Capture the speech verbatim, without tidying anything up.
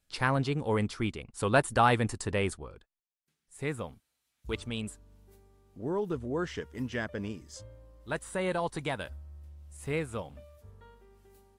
challenging or intriguing. So let's dive into today's word. Seizon, which means world of worship in Japanese. Let's say it all together. Seizon.